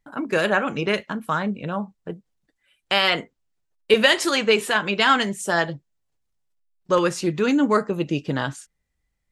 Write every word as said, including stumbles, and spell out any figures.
I'm good. I don't need it. I'm fine. You know, and eventually they sat me down and said, Lois, you're doing the work of a deaconess.